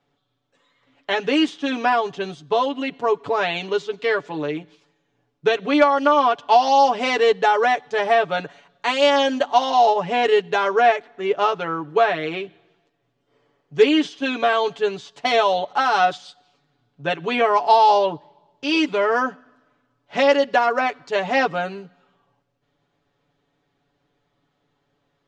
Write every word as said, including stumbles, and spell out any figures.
And these two mountains boldly proclaim, listen carefully, that we are not all headed direct to heaven and all headed direct the other way. These two mountains tell us that we are all either headed direct to heaven